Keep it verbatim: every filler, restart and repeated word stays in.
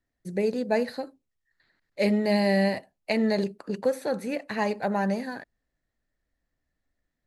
بالنسبة لي بايخة، ان ان القصة دي هيبقى معناها